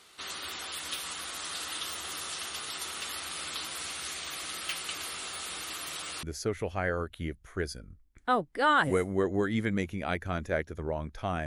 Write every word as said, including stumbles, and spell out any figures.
The social hierarchy of prison. Oh, God. We're, we're, we're even making eye contact at the wrong time.